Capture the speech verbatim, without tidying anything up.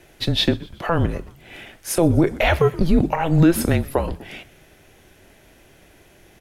relationship permanent. So wherever you are listening from,